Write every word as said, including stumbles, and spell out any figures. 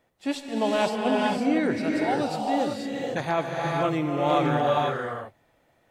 Just in the last hundred years, that's all it's been to have running water.